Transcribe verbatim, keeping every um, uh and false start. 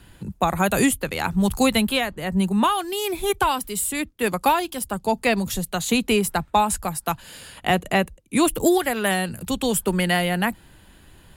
parhaita ystäviä. Mutta kuitenkin, että et, niinku, mä oon niin hitaasti syttyvä kaikesta kokemuksesta, shitistä, paskasta, että et just uudelleen tutustuminen ja nä-